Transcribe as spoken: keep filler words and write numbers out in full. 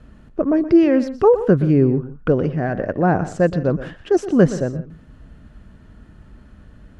"But, my dears, both of you," Billy had at last said to them, "just listen.